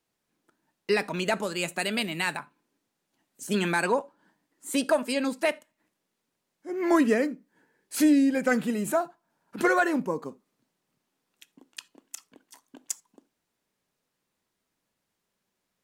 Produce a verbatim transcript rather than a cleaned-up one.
La comida podría estar envenenada. Sin embargo, sí confío en usted. Muy bien. Si le tranquiliza, probaré un poco.